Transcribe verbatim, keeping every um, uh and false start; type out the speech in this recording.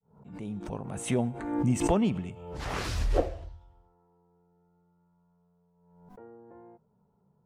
de información disponible.